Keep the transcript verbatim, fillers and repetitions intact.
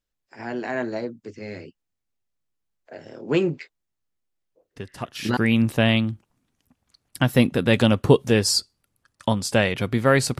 هل انا اللعيب بتاعي آه وينج؟ The touch screen thing. I think that they're going to put this on stage. I'd be very surprised